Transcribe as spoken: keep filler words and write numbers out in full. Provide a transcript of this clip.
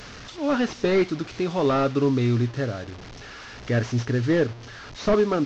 ou a respeito do que tem rolado no meio literário. Quer se inscrever? Só me mandar